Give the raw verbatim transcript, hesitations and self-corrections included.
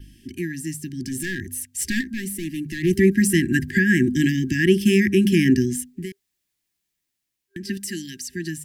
Irresistible desserts. Start by saving thirty-three percent with Prime on all body care and candles. Then a bunch of tulips for just